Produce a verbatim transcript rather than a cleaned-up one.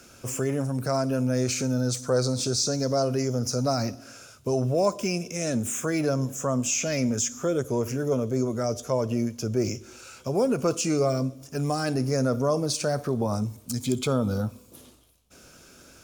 freedom from condemnation in His presence. Just sing about it even tonight. But walking in freedom from shame is critical if you're going to be what God's called you to be. I wanted to put you um, in mind again of Romans chapter one, if you turn there.